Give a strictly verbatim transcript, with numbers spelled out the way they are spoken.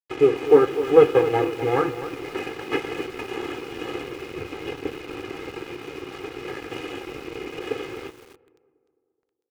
To, of course, flip them once more.